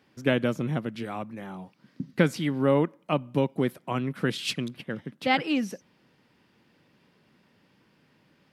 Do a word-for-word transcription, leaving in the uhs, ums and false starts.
this guy doesn't have a job now because he wrote a book with unchristian characters. That is